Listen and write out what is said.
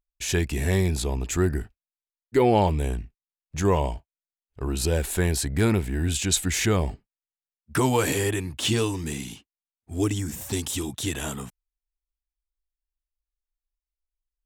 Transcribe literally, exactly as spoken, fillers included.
Shake your hands on the trigger. Go on then. Draw. Or is that fancy gun of yours just for show? Go ahead and kill me. What do you think you'll get out of